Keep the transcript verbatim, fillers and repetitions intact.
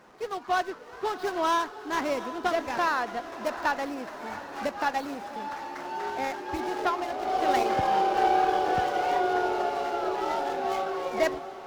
Que não pode continuar na rede. Muito deputada, obrigada. Deputada Alice, deputada Alice, é, pedir só um minuto de silêncio. Dep